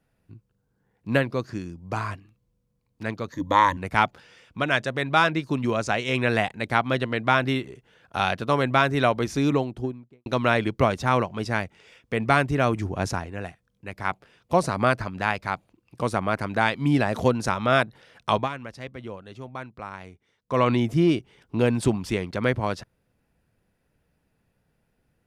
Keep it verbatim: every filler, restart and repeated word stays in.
นั่นก็คือบ้านนั่นก็คือบ้านนะครับมันอาจจะเป็นบ้านที่คุณอยู่อาศัยเองนั่นแหละนะครับไม่จำเป็นบ้านที่จะต้องเป็นบ้านที่เราไปซื้อลงทุนเก็งกำไรหรือปล่อยเช่าหรอกไม่ใช่เป็นบ้านที่เราอยู่อาศัยนั่นแหละนะครับก็สามารถทำได้ครับก็สามารถทำได้มีหลายคนสามารถเอาบ้านมาใช้ประโยชน์ในช่วงบ้านปลายกรณีที่เงินสุ่มเสี่ยงจะไม่พอ